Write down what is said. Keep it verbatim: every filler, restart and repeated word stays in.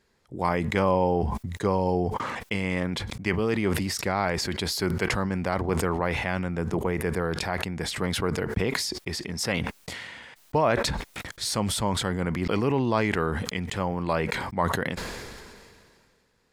why go, go, and the ability of these guys to just to determine that with their right hand and that the way that they're attacking the strings or their picks is insane. But some songs are going to be a little lighter in tone, like Marker.